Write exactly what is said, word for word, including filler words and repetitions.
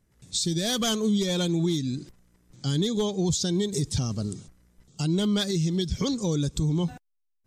sidee baan u yeelan wiil anigoo uusan nin itaaban anna ma ihi mid xun oo la tuhmo